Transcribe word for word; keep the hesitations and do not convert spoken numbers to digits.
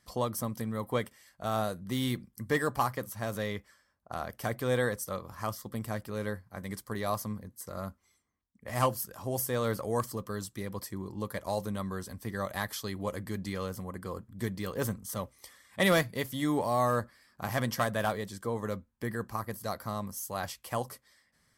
plug something real quick. Uh, the BiggerPockets has a uh, calculator. It's the house flipping calculator. I think it's pretty awesome. It's uh, it helps wholesalers or flippers be able to look at all the numbers and figure out actually what a good deal is and what a good good deal isn't. So anyway, if you are uh, haven't tried that out yet, just go over to biggerpockets dot com slash kelk.